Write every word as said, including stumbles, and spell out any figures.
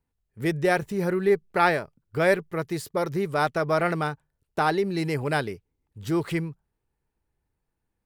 विद्यार्थीहरूले प्रायः गैर प्रतिस्पर्धी वातावरणमा तालिम लिने हुनाले जोखिम